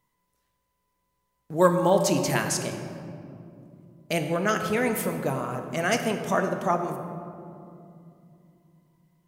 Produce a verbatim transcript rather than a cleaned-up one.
We're multitasking, and we're not hearing from God. And I think part of the problem